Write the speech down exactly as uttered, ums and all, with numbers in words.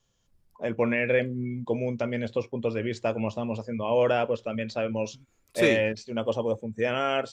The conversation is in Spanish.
el poner en común también estos puntos de vista, como estamos haciendo ahora, pues también sabemos sí. eh, si una cosa puede funcionar,